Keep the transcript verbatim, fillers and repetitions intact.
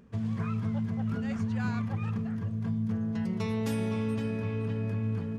Nice job.